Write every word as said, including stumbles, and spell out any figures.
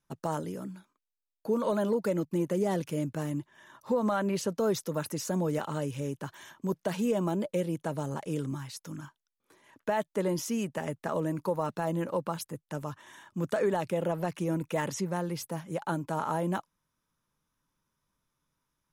Paljon. Kun olen lukenut niitä jälkeenpäin, huomaan niissä toistuvasti samoja aiheita, mutta hieman eri tavalla ilmaistuna. Päättelen siitä, että olen kovapäinen opastettava, mutta yläkerran väki on kärsivällistä ja antaa aina